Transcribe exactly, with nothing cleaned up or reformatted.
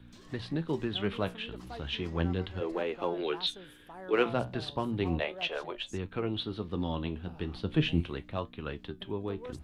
Miss Nickleby's reflections, as she wended her way homewards, were of that desponding nature which the occurrences of the morning had been sufficiently calculated to awaken.